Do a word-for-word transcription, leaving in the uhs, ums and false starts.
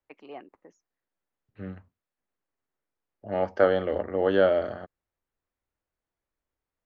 de clientes. Mm. Oh, está bien, lo, lo voy a,